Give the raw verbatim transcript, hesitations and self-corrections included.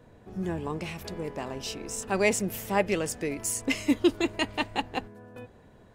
No longer have to wear ballet shoes. I wear some fabulous boots.